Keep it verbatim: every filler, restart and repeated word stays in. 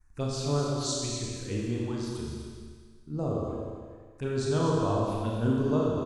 Thus however speaketh alien wisdom, Lo, there is no above and no below.